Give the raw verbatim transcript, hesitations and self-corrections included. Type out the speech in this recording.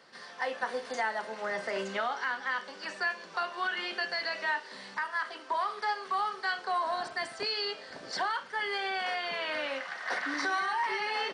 ay pakikilala ko muna sa inyo ang aking isang paborito talaga, ang aking bonggang-bonggang co-host na si Chocolate! Chocolate!